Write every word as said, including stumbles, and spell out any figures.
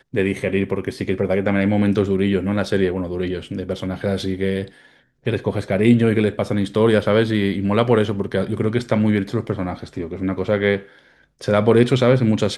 de digerir, porque sí que es verdad que también hay momentos durillos, ¿no? En la serie, bueno, durillos, de personajes así que, que les coges cariño y que les pasan historias, ¿sabes? Y, y mola por eso, porque yo creo que están muy bien hechos los personajes, tío, que es una cosa que se da por hecho, ¿sabes? En muchas